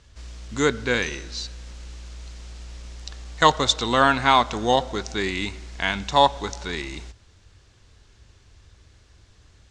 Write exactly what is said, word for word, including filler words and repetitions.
good days. Help us to learn how to walk with Thee and talk with Thee